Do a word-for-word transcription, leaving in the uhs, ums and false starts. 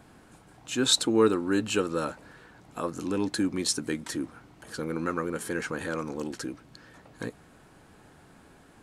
just to where the ridge of the of the little tube meets the big tube, because I'm going to remember I'm going to finish my head on the little tube. Okay.